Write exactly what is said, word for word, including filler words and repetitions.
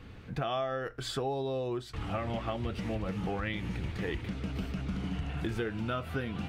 guitar solos. I don't know how much more my brain can take. Is there nothing